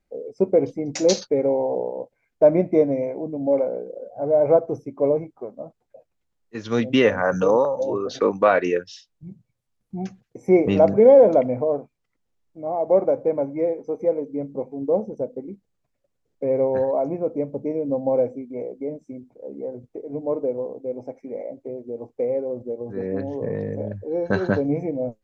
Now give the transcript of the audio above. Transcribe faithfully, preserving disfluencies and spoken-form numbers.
eh, súper simple, pero también tiene un humor eh, a, a ratos psicológico, ¿no? Es muy vieja, ¿no? Entonces, O son varias. mm, sí, la Mil- primera es la mejor, ¿no? Aborda temas bien, sociales bien profundos esa peli, pero al mismo tiempo tiene un humor así bien, bien simple, y el, el humor de, lo- de los accidentes, de los pedos, de los Sí, desnudos, o sea, sí. es, es buenísimo.